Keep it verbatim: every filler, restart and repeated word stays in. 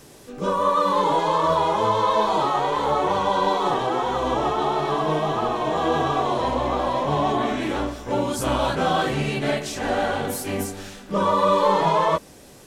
Gloria, Hosanna in excelsis.